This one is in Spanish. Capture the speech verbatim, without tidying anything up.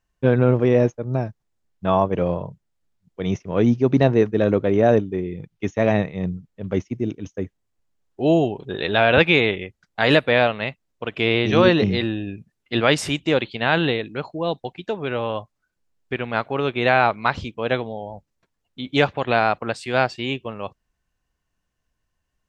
No, no voy a hacer nada. No, pero buenísimo. Oye, ¿qué opinas de, de la localidad del de, que se haga en, en Vice City el, el seis? Uh, la verdad que ahí la pegaron, ¿eh? Porque yo el, Sí, el, el Vice City original eh, lo he jugado poquito, pero, pero me acuerdo que era mágico, era como i- ibas por la, por la ciudad así, con los